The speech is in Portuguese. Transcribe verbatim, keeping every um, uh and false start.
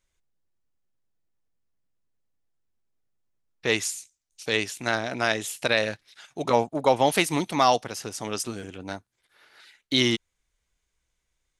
Fez, fez na, na estreia. O, Gal, o Galvão fez muito mal para a seleção brasileira, né?